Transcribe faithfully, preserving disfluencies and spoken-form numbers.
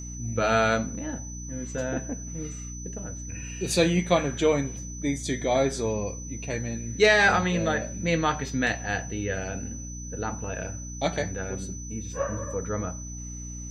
But um, yeah, it was, uh, it was good times. So you kind of joined these two guys, or you came in? Yeah, I mean, uh, like me and Marcus met at the um, the Lamplighter. Okay, and um, awesome. He just looking for a drummer.